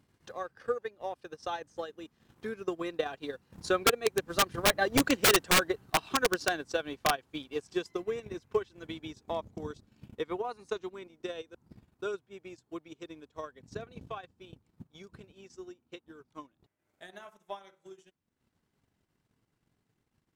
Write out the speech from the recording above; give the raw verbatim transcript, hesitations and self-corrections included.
are curving off to the side slightly due to the wind out here. So I'm going to make the presumption right now you can hit a target one hundred percent at seventy-five feet. It's just the wind is pushing the B Bs off course. If it wasn't such a windy day, those B Bs would be hitting the target. seventy-five feet, you can easily hit your opponent. And now for the final conclusion.